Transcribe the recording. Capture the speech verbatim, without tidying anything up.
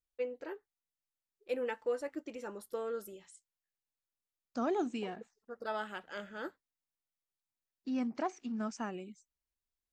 encuentra en una cosa que utilizamos todos los días. Todos los días. No trabajar, ajá. Y entras y no sales.